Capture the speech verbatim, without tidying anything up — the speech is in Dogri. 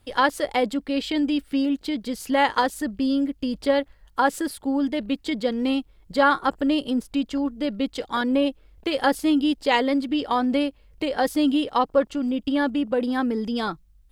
अस एजूकेशन दी फील्ड च जिसलै अस बीइंग टीचर अस स्कूल दे बिच्च जन्ने जां अपने इंस्टीट्यूट दे बिच्च औन्ने ते असेंगी चैलेंज बी औंदे ते असेंगी आपरचूनिटियां बी बड़ियां मिलदियां